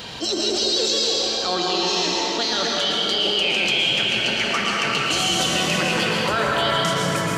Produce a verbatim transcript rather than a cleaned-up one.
Oh yeah, well